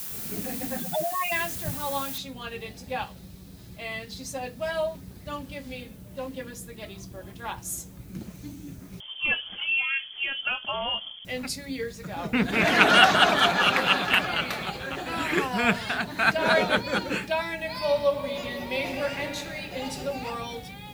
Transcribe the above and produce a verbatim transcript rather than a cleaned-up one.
And then I asked her how long she wanted it to go. And she said, well, don't give me, don't give us the Gettysburg Address. And two years ago. oh, darn, darn Nicola Regan made her entry into the world